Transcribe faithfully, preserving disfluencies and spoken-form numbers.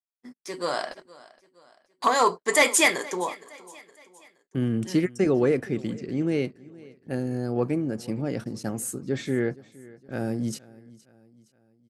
这个朋友不再见得多。嗯，其实这个我也可以理解，因为，嗯、我跟你的情况也很相似，就是，呃，以前。